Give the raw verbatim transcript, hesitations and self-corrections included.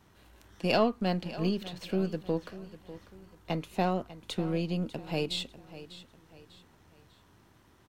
The old man leafed through the book and fell to reading a page.